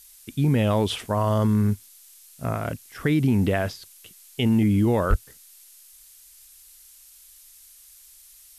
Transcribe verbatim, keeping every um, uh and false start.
the emails from uh, trading desk in New York